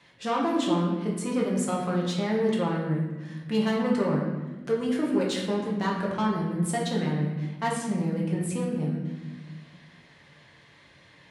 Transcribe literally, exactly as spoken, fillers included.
Jean Valjean had seated himself on a chair in the drawing-room, behind the door, the leaf of which folded back upon him in such a manner as to nearly conceal him.